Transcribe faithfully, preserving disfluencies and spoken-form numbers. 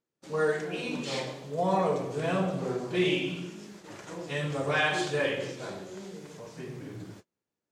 where each one of them will be in the last days.